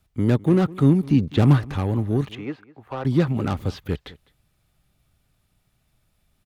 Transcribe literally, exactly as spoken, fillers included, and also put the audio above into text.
مےٚ کُن اکھ قۭمتی جمع تھاون وول چیز واریاہ منافس پٮ۪ٹھ۔